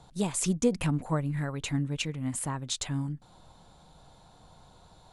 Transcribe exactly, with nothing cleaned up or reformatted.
"Yes, he did come courting her," returned Richard in a savage tone.